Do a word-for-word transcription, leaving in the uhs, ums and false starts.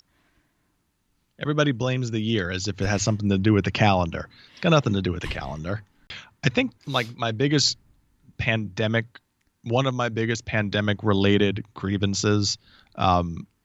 Everybody blames the year as if it has something to do with the calendar. It's got nothing to do with the calendar. I think like my biggest pandemic, one of my biggest pandemic related grievances um,